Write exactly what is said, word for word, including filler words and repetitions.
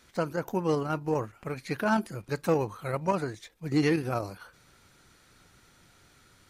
Там такой был набор практикантов, готовых работать в нелегалах.